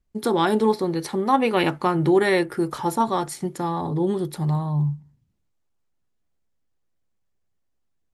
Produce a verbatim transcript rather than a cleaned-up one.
진짜 많이 들었었는데 잔나비가 약간 노래 그 가사가 진짜 너무 좋잖아.